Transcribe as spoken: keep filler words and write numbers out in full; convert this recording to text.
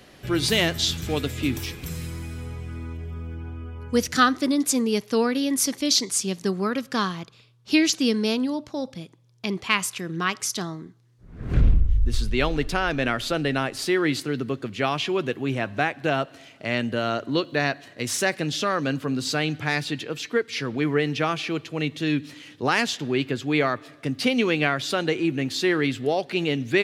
presents for the future. With confidence in the authority and sufficiency of the Word of God, here's the Emmanuel Pulpit and Pastor Mike Stone. This is the only time in our Sunday night series through the book of Joshua that we have backed up and uh, looked at a second sermon from the same passage of Scripture. We were in Joshua twenty-two last week as we are continuing our Sunday evening series, Walking in Victory.